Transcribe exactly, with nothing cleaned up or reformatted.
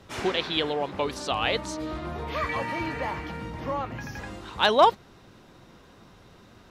put a healer on both sides. I'll pay you back. Promise. I love